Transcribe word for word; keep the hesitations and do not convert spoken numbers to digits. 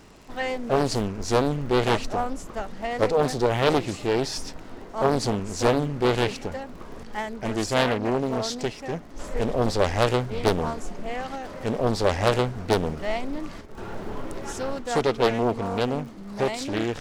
onze zin berichten. Dat onze de Heilige Geest onze zin berichten. En die zijn woningen stichten in onze Herre binnen. In onze Herre binnen. Zodat wij mogen minnen Gods leer